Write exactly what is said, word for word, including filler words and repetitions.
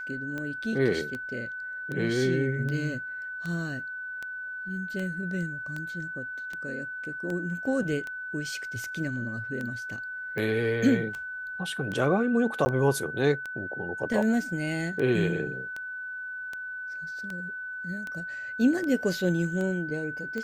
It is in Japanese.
けども、生き生きしてて美味しいので、はい、全然不便を感じなかったというか、逆に向こうで美味しくて好きなものが増えました。えー、確かにじゃがいもよく食べますよね、向こうの方。食べますね。えーうん、そうそう。なんか今でこそ日本であるけど、私